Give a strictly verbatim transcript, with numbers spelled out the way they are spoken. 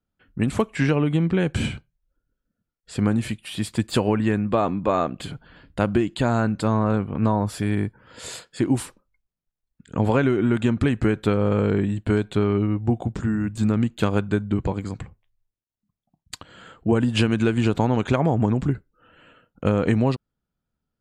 Mais une fois que tu gères le gameplay, pff, c'est magnifique. Tu sais, tes tyroliennes, bam, bam, ta bécane, non, c'est, c'est ouf. En vrai, le, le gameplay, il peut être, euh, il peut être euh, beaucoup plus dynamique qu'un Red Dead deux, par exemple. Walid, jamais de la vie, j'attends. Non, mais clairement, moi non plus. Euh, et moi, je...